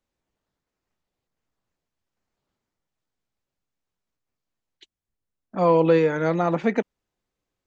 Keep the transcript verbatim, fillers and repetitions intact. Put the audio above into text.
اه والله يعني انا على فكره